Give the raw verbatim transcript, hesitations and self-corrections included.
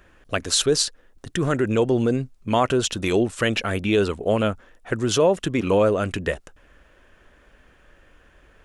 Like the Swiss, the two hundred noblemen, martyrs to the old French ideas of honor, had resolved to be loyal unto death.